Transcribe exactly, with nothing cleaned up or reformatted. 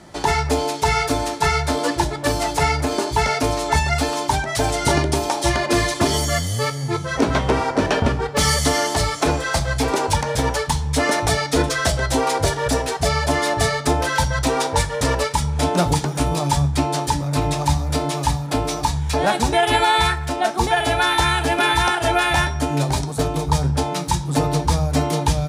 La cumbia reba, la cumbia reba, reba, reba. La vamos a tocar, vamos a tocar, a tocar.